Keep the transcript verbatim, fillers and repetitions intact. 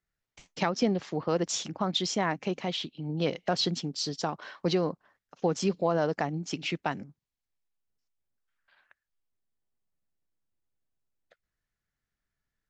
条件的符合的情况之下，可以开始营业，要申请执照，我就火急火燎的赶紧去办了。